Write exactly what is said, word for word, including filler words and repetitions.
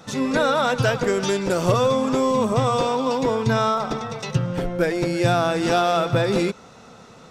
جناتك من هون وهونا بيا يا بي